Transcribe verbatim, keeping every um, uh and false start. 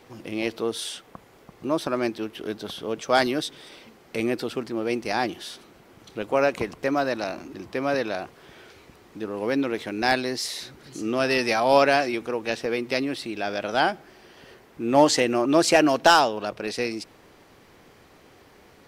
en estos, no solamente ocho, estos ocho años, en estos últimos veinte años. Recuerda que el tema de la, el tema de la de los gobiernos regionales no es desde ahora, yo creo que hace veinte años, y la verdad no se, no, no se ha notado la presencia.